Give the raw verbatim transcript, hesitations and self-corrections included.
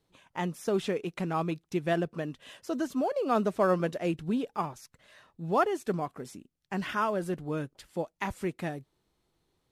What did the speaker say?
and socio-economic development. So this morning on the Forum at eight, we ask, what is democracy and how has it worked for Africa?